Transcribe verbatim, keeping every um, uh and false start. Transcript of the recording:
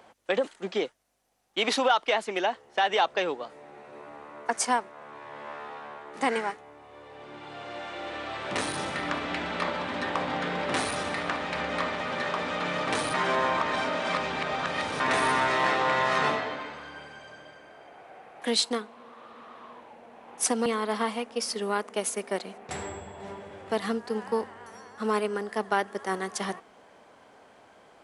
Madam रुकिए, ये भी सुबह आपके यहाँ से मिला, शायद ये आपका ही होगा। अच्छा, धन्यवाद। कृष्णा, समय आ रहा है कि शुरुआत कैसे करें, पर हम तुमको हमारे मन का बात बताना चाहते।